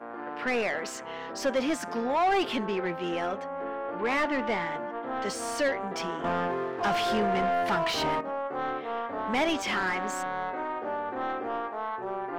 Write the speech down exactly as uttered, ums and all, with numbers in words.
prayers so that His glory can be revealed rather than the certainty of human function. Many times,